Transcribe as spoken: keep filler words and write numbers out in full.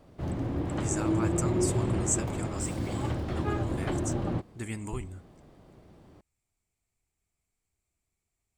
Les arbres atteints sont reconnaissables car leurs aiguilles, normalement vertes, deviennent brunes.